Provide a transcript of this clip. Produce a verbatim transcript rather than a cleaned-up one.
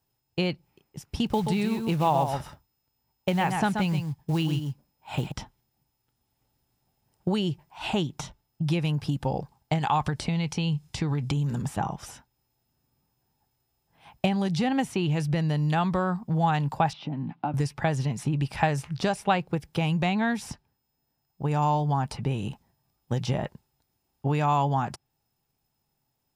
it people, people do, do evolve, evolve. And, that's and that's something, something we, we hate. We hate giving people an opportunity to redeem themselves. And legitimacy has been the number one question of this presidency, because just like with gangbangers, we all want to be legit. We all want